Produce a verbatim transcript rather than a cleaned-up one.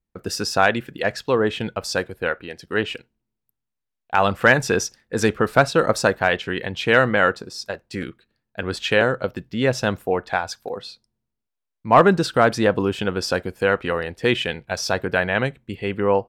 of the Society for the Exploration of Psychotherapy Integration. Allen Francis is a professor of psychiatry and chair emeritus at Duke, and was chair of the D S M four task force. Marvin describes the evolution of his psychotherapy orientation as psychodynamic, behavioral,